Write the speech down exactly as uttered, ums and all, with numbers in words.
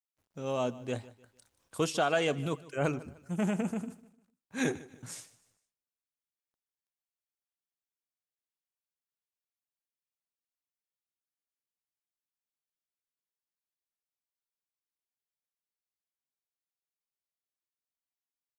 اوعى الضحك. خش عليا بنكتة يلا.